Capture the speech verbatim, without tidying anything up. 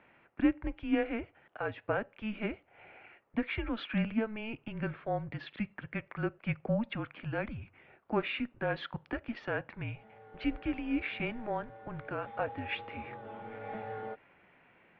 प्रयत्न किया है। आज बात की है दक्षिण ऑस्ट्रेलिया में इंगलफॉर्म डिस्ट्रिक्ट क्रिकेट क्लब के कोच और खिलाड़ी कौशिक दासगुप्ता के साथ में, जिनके लिए शेन वॉर्न उनका आदर्श थे।